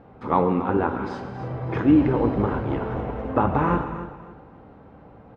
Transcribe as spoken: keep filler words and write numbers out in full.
Frauen aller Rassen, Krieger und Magier, Barbaren